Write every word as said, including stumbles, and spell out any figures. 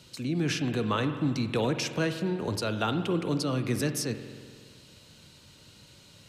muslimischen Gemeinden, die Deutsch sprechen, unser Land und unsere Gesetze